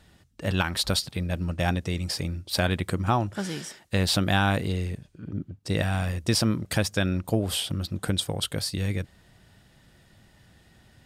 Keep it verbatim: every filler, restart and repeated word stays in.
langt størstedelen af den moderne dating-scene, særligt i København. Øh, som er, øh, det er det, som Christian Gros, som er sådan en kønsforsker, siger, ikke? At